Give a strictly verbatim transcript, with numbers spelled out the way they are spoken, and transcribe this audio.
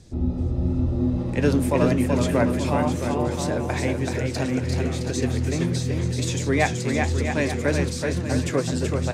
It doesn't follow any prescribed path or set of behaviours that are telling you to tell you specific things. It's just reacting to the player's presence and the choices that the player